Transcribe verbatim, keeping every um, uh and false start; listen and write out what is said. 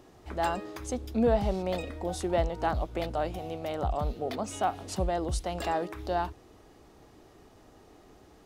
Sitten myöhemmin, kun syvennytään opintoihin, niin meillä on muun muassa sovellusten käyttöä.